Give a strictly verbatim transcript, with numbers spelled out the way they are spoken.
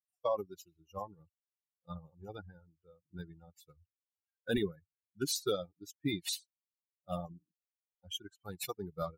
thought of this as a genre. Uh, on the other hand, uh, maybe not so. Anyway, this uh, this piece, um, I should explain something about it.